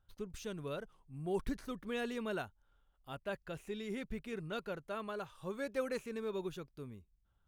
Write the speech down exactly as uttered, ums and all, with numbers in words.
सबस्क्रिप्शनवर मोठीच सूट मिळालीये मला. आता कसलीही फिकीर न करता मला हवे तेवढे सिनेमे बघू शकतो मी.